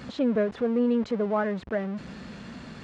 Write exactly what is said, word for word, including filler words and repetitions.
Fishing boats were leaning to the water's brim.